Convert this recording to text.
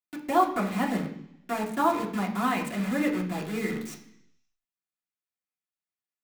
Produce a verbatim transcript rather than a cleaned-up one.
It fell from heaven, for I saw it with my eyes and heard it with my ears.